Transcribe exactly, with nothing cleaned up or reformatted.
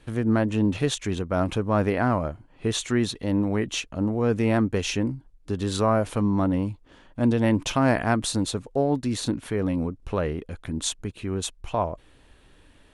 have imagined histories about her by the hour, histories in which unworthy ambition, the desire for money, and an entire absence of all decent feeling would play a conspicuous part.